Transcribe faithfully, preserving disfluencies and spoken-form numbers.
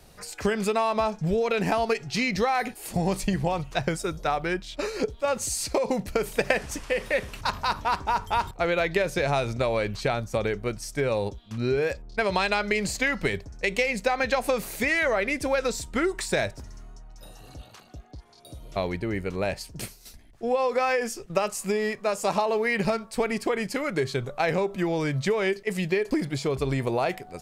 Crimson armor, Warden helmet, G-Drag, forty-one thousand damage. That's so pathetic. I mean, I guess it has no enchants on it, but still. Blech. Never mind, I'm being stupid. It gains damage off of fear. I need to wear the spook set. Oh, we do even less. Well, guys, that's the that's the Halloween Hunt twenty twenty-two edition. I hope you all enjoyed. If you did, please be sure to leave a like. That's